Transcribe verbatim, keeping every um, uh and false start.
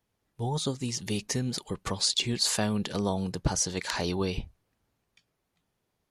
Most of these victims were prostitutes found along the Pacific Highway.